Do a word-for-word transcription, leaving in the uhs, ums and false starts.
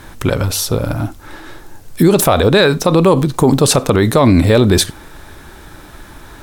oppleves uh, urettferdig. Og, det, og da, da setter du i gang hele diskusjonen.